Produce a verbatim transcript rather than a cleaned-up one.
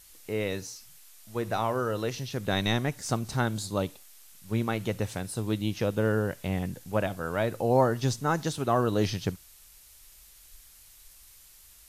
is with our relationship dynamic, sometimes like we might get defensive with each other and whatever, right? Or just not just with our relationship.